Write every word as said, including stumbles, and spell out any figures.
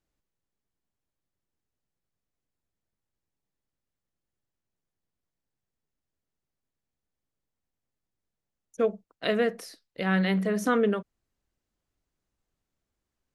Çok evet, yani enteresan bir nokta.